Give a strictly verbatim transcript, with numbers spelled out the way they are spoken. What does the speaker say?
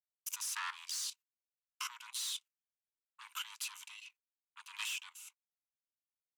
the science, prudence, and creativity and initiative